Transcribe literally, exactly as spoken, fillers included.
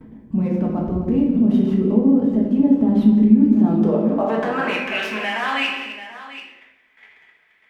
Maisto papildai nuo šešių eurų septyniasdešimt trijų centų. O vitaminai plius mineralai